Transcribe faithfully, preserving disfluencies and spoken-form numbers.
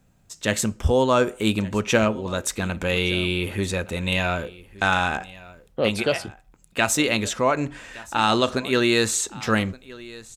Jackson Paulo, Egan Butcher. Well, that's going to be who's out there now. Uh, oh, it's Ang- Gussie. Gussie, Angus Crichton, uh, Lachlan Ilias, Dream